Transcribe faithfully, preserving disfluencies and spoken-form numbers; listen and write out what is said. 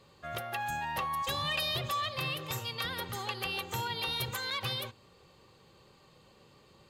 चूड़ी बोले कंगना बोले बोले मारी